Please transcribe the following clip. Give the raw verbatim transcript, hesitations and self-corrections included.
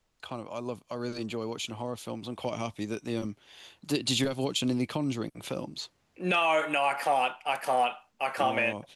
kind of I love I really enjoy watching horror films. I'm quite happy that the um. Did, did you ever watch any of the Conjuring films? No, no, I can't. I can't. I can't, oh, man.